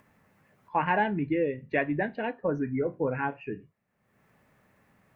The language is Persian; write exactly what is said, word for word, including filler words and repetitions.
خواهرم میگه جدیداً چقدر تازگی‌ها پرحرف شدی.